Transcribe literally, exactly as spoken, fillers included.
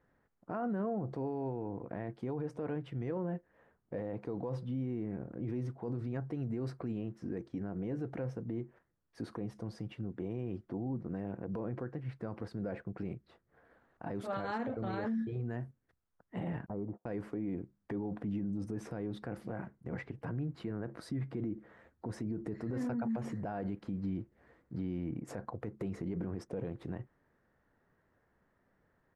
Ah, não, eu tô. É, aqui é o restaurante meu, né? É que eu gosto de, de vez em quando, vir atender os clientes aqui na mesa para saber se os clientes estão se sentindo bem e tudo, né? É bom, é importante a gente ter uma proximidade com o cliente. Aí os caras Claro, ficaram meio claro. assim, né? É, aí ele saiu, foi, pegou o pedido dos dois, saiu, os caras falaram, ah, eu acho que ele tá mentindo, não é possível que ele conseguiu ter toda essa capacidade aqui de, de, essa competência de abrir um restaurante, né?